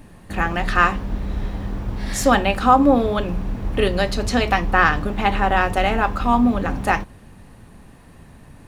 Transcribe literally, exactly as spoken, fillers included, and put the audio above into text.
ครั้งนะคะส่วนในข้อมูลหรือเงินชดเชยต่างๆคุณแพทาราจะได้รับข้อมูลหลังจาก